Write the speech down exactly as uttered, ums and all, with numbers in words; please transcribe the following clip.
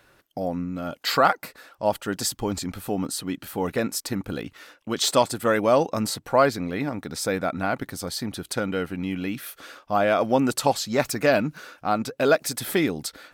on uh, track after a disappointing performance the week before against Timperley, which started very well, unsurprisingly. I'm going to say that now because I seem to have turned over a new leaf. I uh, won the toss yet again and elected to field.